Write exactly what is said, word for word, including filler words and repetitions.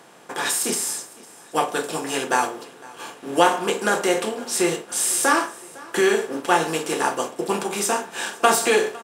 passis. Ou après combien le ba ou. Ou maintenant tête tout, c'est ça que vous pouvez mettre la banque. Vous comprenez pour qui ça? Parce que